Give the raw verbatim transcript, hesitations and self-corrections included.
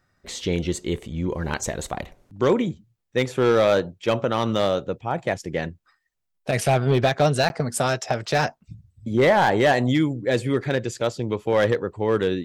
exchanges if you are not satisfied. Brody, thanks for uh, jumping on the, the podcast again. Thanks for having me back on, Zach. I'm excited to have a chat. Yeah, yeah. And you, as we were kind of discussing before I hit record, uh,